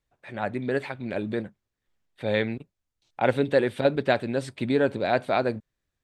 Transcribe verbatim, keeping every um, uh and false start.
احنا قاعدين بنضحك من قلبنا، فاهمني؟ عارف انت الافيهات بتاعت الناس الكبيره، تبقى قاعد في قعده